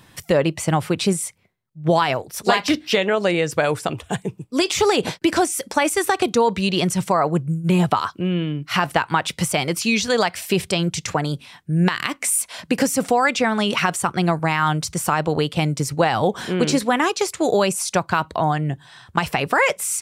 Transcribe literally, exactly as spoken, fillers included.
thirty percent off, which is wild. Like, like just generally as well sometimes. Literally, because places like Adore Beauty and Sephora would never mm. have that much percent. It's usually like fifteen to twenty max, because Sephora generally have something around the Cyber Weekend as well, mm. which is when I just will always stock up on my favourites.